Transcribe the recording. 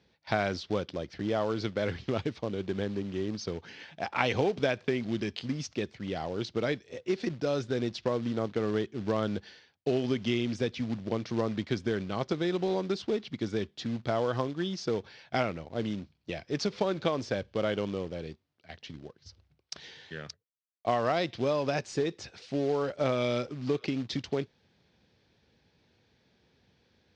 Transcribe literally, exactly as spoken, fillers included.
has what, like three hours of battery life on a demanding game. So I hope that thing would at least get three hours. But I, if it does, then it's probably not going to run all the games that you would want to run because they're not available on the Switch because they're too power hungry. So I don't know. I mean, yeah, it's a fun concept, but I don't know that it actually works. Yeah. All right. Well, that's it for uh, looking to twenty.